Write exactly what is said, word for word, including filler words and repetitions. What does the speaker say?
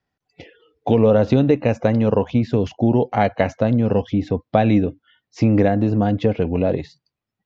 Coloración de castaño rojizo oscuro a castaño rojizo pálido, sin grandes manchas regulares.